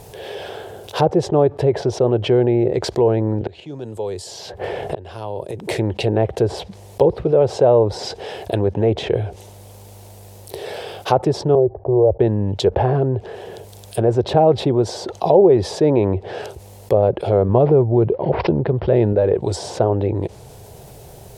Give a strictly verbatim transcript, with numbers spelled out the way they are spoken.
Hat This Noit takes us on a journey exploring the human voice and how it can connect us both with ourselves and with nature. Hat This Noit grew up in Japan, and as a child she was always singing, but her mother would often complain that it was sounding